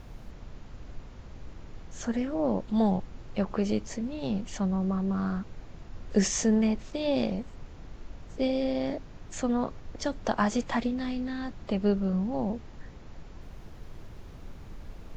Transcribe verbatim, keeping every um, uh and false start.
それをもう翌日にそのまま薄めて、で、そのちょっと味足りないなって部分を